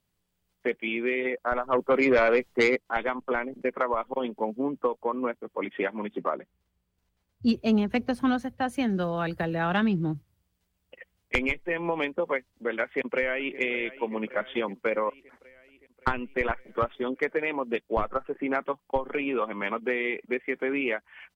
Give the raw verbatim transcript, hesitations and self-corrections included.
se pide a las autoridades que hagan planes de trabajo en conjunto con nuestros policías municipales. ¿Y en efecto eso no se está haciendo, alcalde, ahora mismo? En este momento, pues, ¿verdad? Siempre hay eh, comunicación, pero ante la situación que tenemos de cuatro asesinatos corridos en menos de, de siete días,